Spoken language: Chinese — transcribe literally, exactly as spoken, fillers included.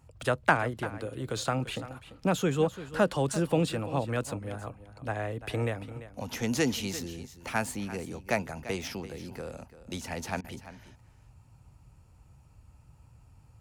比较大一点的一个商品啊。那所以说它的投资风险的话，我们要怎么样来评量？哦，权证其实它是一个有杠杆倍数的一个理财产品。